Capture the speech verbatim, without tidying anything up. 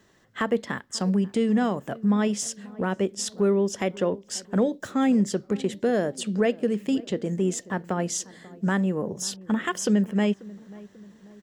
habitats, and we do know that mice, rabbits, squirrels, hedgehogs and all kinds of British birds regularly featured in these advice manuals. And I have some information